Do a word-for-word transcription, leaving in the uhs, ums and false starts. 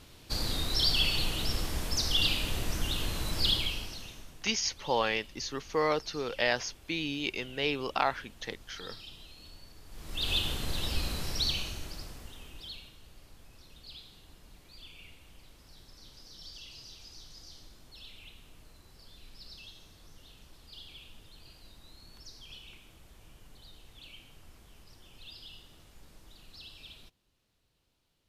This point is referred to as B in naval architecture.